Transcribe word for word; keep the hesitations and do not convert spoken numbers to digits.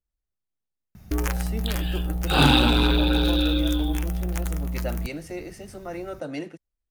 Sí, no, y tú pero tú no me estás contando bien cómo funciona eso, porque también ese ese submarino también es